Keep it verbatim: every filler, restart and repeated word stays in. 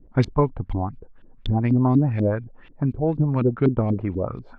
I spoke to Pont, patting him on the head, and told him what a good dog he was.